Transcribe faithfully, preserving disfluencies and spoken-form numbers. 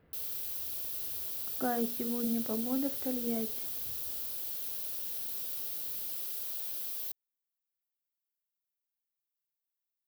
какая сегодня погода в Тольятти?